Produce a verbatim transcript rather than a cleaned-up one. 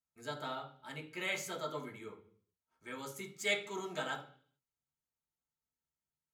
जाता आनी क्रॅश जाता तो व्हिडियो. वेवस्थीत चॅक करून घालात.